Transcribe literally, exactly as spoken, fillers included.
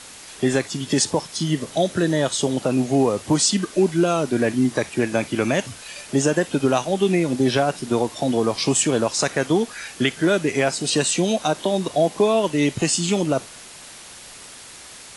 Les activités sportives en plein air seront à nouveau possibles au-delà de la limite actuelle d'un kilomètre. Les adeptes de la randonnée ont déjà hâte de reprendre leurs chaussures et leurs sacs à dos. Les clubs et associations attendent encore des précisions de la